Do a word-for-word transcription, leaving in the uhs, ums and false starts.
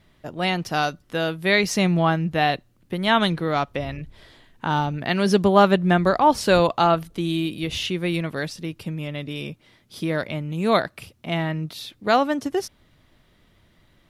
Atlanta, the very same one that Binyamin grew up in, um, and was a beloved member also of the Yeshiva University community here in New York. And relevant to this,